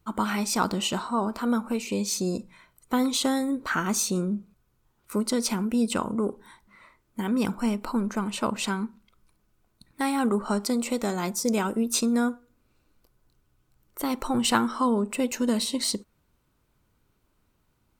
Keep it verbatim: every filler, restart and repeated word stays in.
宝宝还小的时候，他们会学习翻身、爬行、扶着墙壁走路，难免会碰撞受伤。那要如何正确的来治疗淤青呢？在碰伤后，最初的四十